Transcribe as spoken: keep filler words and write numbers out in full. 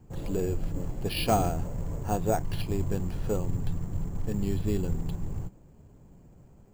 Live, the Shire, has actually been filmed in New Zealand.